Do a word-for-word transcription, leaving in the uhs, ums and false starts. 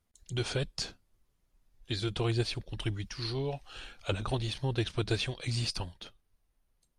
De fait, les autorisations contribuent toujours à l'agrandissement d'exploitations existantes.